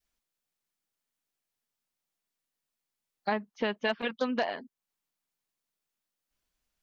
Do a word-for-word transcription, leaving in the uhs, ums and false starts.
अच्छा अच्छा, फिर तुम द...